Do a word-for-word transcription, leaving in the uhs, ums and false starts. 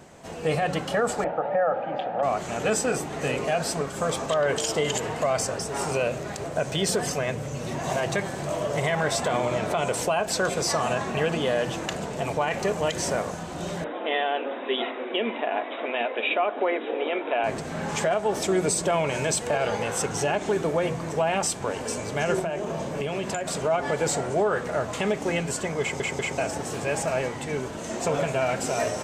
They had to carefully prepare a piece of rock. Now this is the absolute first part stage of the process. This is a, a piece of flint, and I took a hammer stone and found a flat surface on it near the edge and whacked it like so. And the impact from that, the shock wave from the impact, traveled through the stone in this pattern. It's exactly the way glass breaks. As a matter of fact, the only types of rock where this will work are chemically indistinguishable. This is S i O two, silicon dioxide.